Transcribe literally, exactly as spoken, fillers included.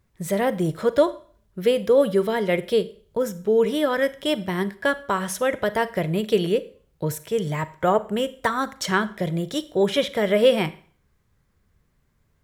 ज़रा देखो तो, वे दो युवा लड़के उस बूढ़ी औरत के बैंक का पासवर्ड पता करने के लिए उसके लैपटॉप में ताक झाँक करने की कोशिश कर रहे हैं।